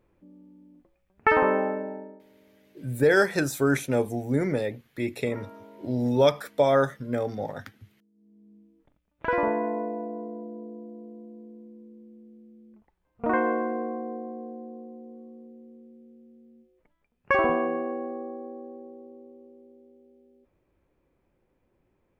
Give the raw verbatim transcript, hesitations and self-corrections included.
There his version of Lumig became Lukbar no more.